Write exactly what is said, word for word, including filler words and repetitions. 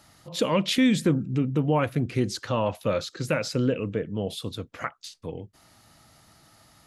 So I'll choose the, the, the wife and kids car first, because that's a little bit more sort of practical.